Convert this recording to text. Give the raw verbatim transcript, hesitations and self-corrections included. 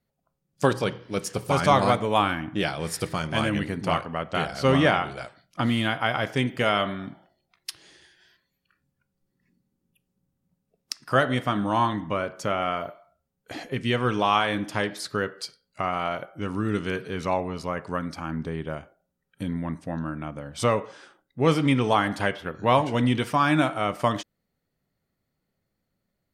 First, like, let's define Let's talk lying. about the lying. Yeah, let's define lying. And then we can talk why, about that. Yeah, so, yeah, that. I mean, I, I think, um, correct me if I'm wrong, but uh, if you ever lie in TypeScript, uh, the root of it is always like runtime data in one form or another. So what does it mean to lie in TypeScript? Well, when you define a, a function,